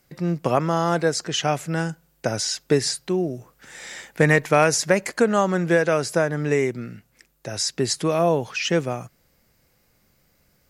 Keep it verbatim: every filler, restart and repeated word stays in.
Brahma, das Geschaffene, das bist du. Wenn etwas weggenommen wird aus deinem Leben, das bist du auch, Shiva.